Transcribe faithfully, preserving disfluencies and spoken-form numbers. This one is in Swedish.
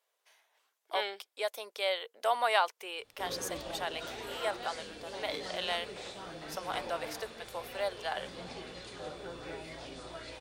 Och mm. jag tänker, de har ju alltid kanske sett på kärlek helt annorlunda än mig. Eller som har ändå växt upp med två föräldrar.